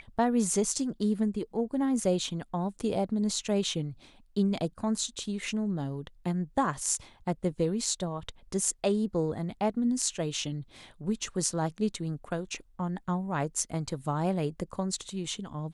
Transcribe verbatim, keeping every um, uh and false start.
by resisting even the organization of the administration in a constitutional mode, and thus, at the very start, disable an administration which was likely to encroach on our rights and to violate the Constitution of